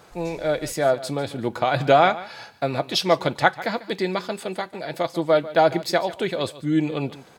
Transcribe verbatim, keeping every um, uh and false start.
äh, ist ja zum Beispiel lokal da. Ähm, habt ihr schon mal Kontakt gehabt mit den Machern von Wacken? Einfach so, weil da gibt es ja auch durchaus Bühnen und